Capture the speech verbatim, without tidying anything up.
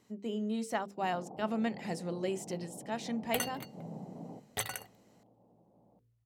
The New South Wales Government has released a discussion paper